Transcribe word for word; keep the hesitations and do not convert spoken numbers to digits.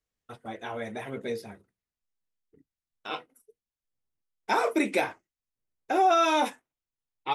A ver, déjame pensar. Ah, África. Ah,